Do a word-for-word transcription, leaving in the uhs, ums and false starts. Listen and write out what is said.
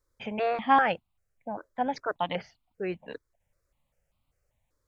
ですね。はい。いや楽しかったです。クイズ。